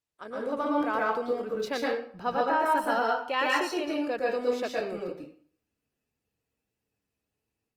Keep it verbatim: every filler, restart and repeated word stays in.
अनुभवं प्राप्तुं पृच्छन् भवता सह कैशिटिंग कर्तुं शक्नोति।